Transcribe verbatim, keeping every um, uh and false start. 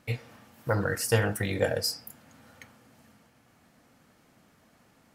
Remember, it's different for you guys.